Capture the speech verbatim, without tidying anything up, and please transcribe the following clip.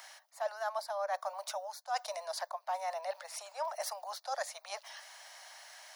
Saludamos ahora con mucho gusto a quienes nos acompañan en el Presidium. Es un gusto recibir